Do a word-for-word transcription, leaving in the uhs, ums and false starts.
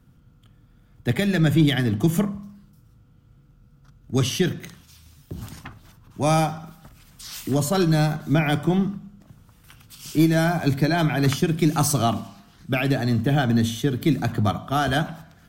تكلم فيه عن الكفر والشرك، ووصلنا معكم إلى الكلام على الشرك الأصغر بعد أن انتهى من الشرك الأكبر. قال